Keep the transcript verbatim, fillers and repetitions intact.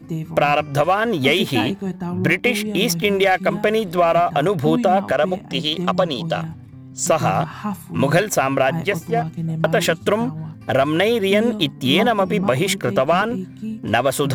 प्रारब्धवान् यैः British east India company द्वारा अनुभूता करमुक्तिः अपनीता। सः मुघल साम्राज्यस्य अतशत्रुं रम्नैरियन् इत्येनमपि बहिष्कृतवान्। नवसुध